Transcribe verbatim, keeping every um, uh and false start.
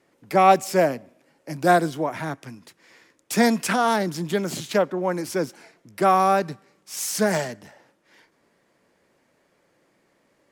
God said, and that is what happened. Ten times in Genesis chapter one, it says, God said.